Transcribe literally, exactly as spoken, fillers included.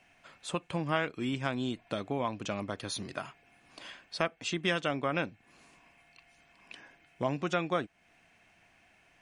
소통할 의향이 있다고 왕 부장은 밝혔습니다. 시비하 장관은 왕 부장과